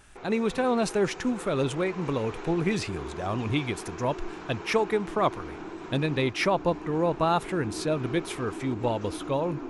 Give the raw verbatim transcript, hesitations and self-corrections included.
And he was telling us there's two fellas waiting below to pull his heels down when he gets the drop and choke him properly. And then they chop up the rope after and sell the bits for a few bauble skull.